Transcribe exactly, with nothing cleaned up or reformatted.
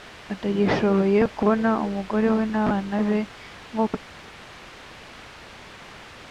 atagishoboye kubona umugore we n'abana be nk'uko